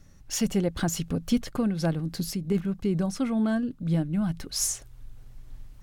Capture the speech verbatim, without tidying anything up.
C'était les principaux titres que nous allons tout de suite développer dans ce journal. Bienvenue à tous.